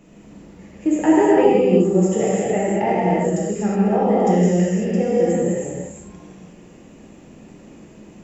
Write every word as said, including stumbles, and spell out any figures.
His other big move was to expand Atlas to become more than just a retail business.